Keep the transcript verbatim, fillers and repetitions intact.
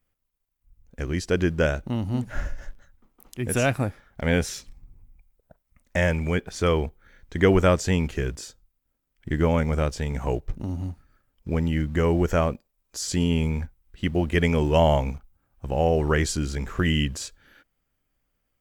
At least I did that. Mm-hmm. Exactly. It's, I mean, it's, and when, so to go without seeing kids, you're going without seeing hope. Mm-hmm. When you go without seeing people getting along of all races and creeds,